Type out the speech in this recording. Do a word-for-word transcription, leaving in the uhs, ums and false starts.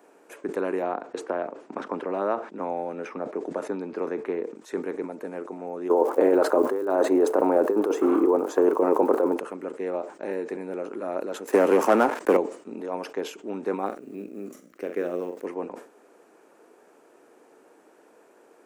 hospitalaria está más controlada, no, no es una preocupación, dentro de que siempre hay que mantener, como digo, eh, las cautelas y estar muy atentos y, y bueno, seguir con el comportamiento ejemplar que lleva eh, teniendo la, la, la sociedad riojana, pero digamos que es un tema que ha quedado, pues bueno,